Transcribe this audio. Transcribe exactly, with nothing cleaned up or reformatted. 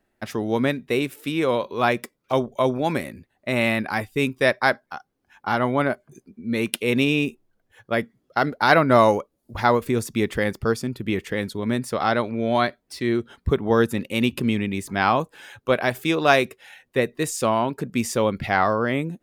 natural woman, they feel like a, a woman. And I think that I I don't want to make any like I'm I don't know how it feels to be a trans person, to be a trans woman. So I don't want to put words in any community's mouth, but I feel like that this song could be so empowering